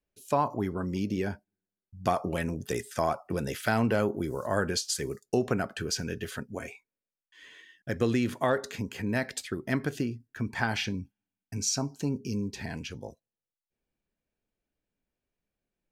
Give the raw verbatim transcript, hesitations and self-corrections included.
thought we were media, but when they thought, when they found out we were artists, they would open up to us in a different way. I believe art can connect through empathy, compassion, and something intangible.